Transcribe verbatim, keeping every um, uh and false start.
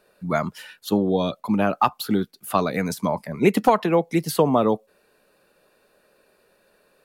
så kommer det här absolut falla en i smaken. Lite partyrock, lite sommarrock.